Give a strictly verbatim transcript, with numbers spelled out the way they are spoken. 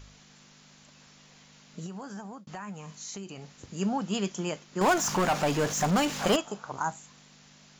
Его зовут Даня Ширин, ему девять лет, и он скоро пойдет со мной в третий класс.